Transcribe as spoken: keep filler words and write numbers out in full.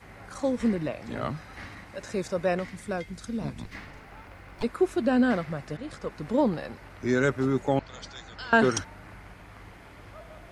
Golvende lijn. Ja. Het geeft daarbij nog een fluitend geluid. Ik hoef het daarna nog maar te richten op de bron en... Hier heb je uw contraststekker. Ah.